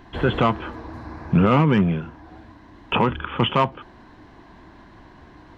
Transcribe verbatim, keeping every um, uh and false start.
Sted stop. Nørrevinget. Tryk for stop.